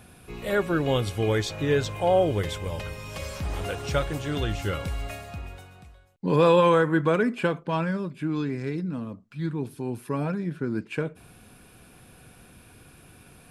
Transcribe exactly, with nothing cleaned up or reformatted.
Everyone's voice is always welcome on the Chuck and Julie Show. Well, hello, everybody. Chuck Boniel, Julie Hayden on a beautiful Friday for the Chuck.